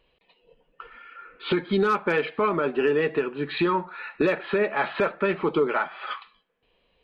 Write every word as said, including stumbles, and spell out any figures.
Ce qui n'empêche pas, malgré l'interdiction, l'accès à certains photographes.